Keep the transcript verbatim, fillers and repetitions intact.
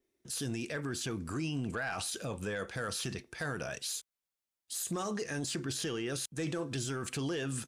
in the ever-so-green grass of their parasitic paradise. Smug and supercilious, they don't deserve to live,